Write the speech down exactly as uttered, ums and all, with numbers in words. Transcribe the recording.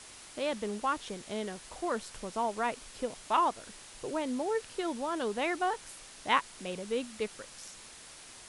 They had been watchin', and of course 'twas all right to kill a father, but when Mort killed one o' their bucks, that made a big difference.